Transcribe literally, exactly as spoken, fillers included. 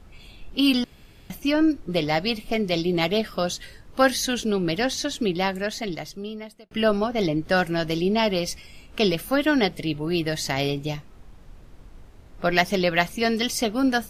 y la veneración de la Virgen de Linarejos por sus numerosos milagros en las minas de plomo del entorno de Linares que le fueron atribuidos a ella. Por la celebración del segundo